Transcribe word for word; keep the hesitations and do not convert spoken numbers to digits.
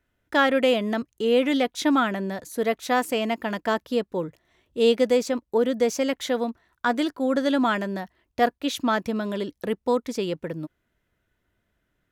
ക്കാരുടെ എണ്ണം ഏഴുലക്ഷമാണെന്ന് സുരക്ഷാസേന കണക്കാക്കിയപ്പോൾ ഏകദേശം ഒരു ദശലക്ഷവും അതിൽ കൂടുതലുമാണെന്ന് ടർക്കിഷ് മാധ്യമങ്ങളിൽ റിപ്പോർട്ട് ചെയ്യപ്പെടുന്നു.